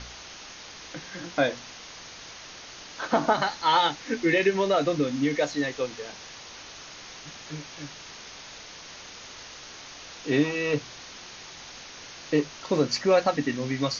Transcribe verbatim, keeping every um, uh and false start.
はい。ああ、売れるものはどんどん入荷しないとみたいな。えええ、今度ちくわ食べて伸びました？